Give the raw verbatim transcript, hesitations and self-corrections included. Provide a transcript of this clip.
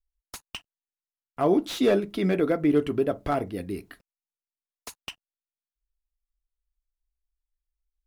Auchiel kimedo gabiriyo to bedo apar gi adek.